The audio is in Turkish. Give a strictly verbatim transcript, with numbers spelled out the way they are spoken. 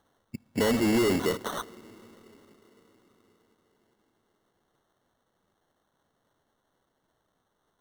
Bence iyi oldu.